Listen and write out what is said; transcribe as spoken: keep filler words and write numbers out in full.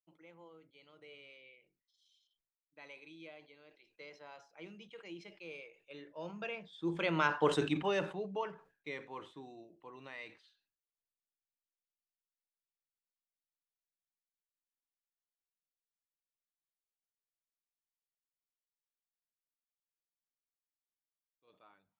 complejo, lleno de, de alegría, lleno de tristezas. Hay un dicho que dice que el hombre sufre más por su equipo de fútbol que por su por una ex. Total.